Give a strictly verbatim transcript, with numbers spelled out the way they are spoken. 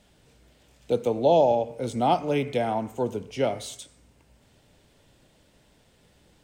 that the law is not laid down for the just,